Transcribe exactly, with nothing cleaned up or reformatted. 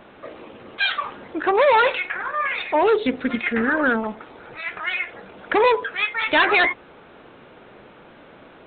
Come on. Oh, she's a pretty girl. Come on. Down here.